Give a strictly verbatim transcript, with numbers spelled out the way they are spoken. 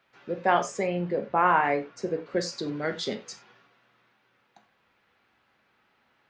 without saying goodbye to the crystal merchant.